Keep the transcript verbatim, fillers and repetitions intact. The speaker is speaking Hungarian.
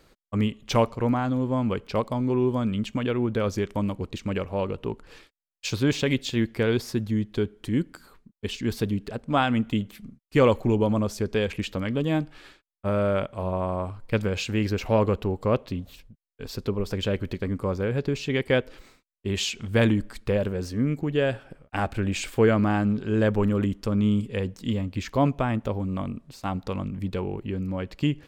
ami csak románul van, vagy csak angolul van, nincs magyarul, de azért vannak ott is magyar hallgatók. És az ő segítségükkel összegyűjtöttük, és összegyűjt, hát mármint így kialakulóban van az, hogy a teljes lista meglegyen, a kedves végzős hallgatókat, így összetoborozták és elküldték nekünk az elérhetőségeket, és velük tervezünk, ugye, április folyamán lebonyolítani egy ilyen kis kampányt, ahonnan számtalan videó jön majd ki,